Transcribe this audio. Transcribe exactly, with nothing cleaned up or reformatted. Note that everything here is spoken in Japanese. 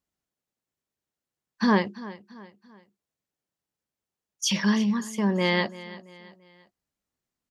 はい。違いますよね。